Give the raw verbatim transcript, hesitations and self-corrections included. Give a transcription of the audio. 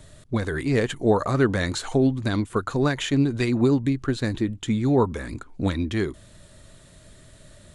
Whether it or other banks hold them for collection, they will be presented to your bank when due.